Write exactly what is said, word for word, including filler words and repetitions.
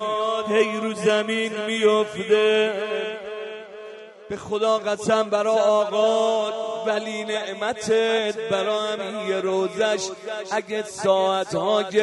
هی رو زمین میفته. به خدا قسم برا آقا ولی نعمتت برا امیر روزش اگه ساعتها